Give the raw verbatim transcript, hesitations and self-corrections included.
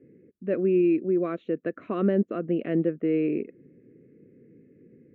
that we we watched it, the comments on the end of the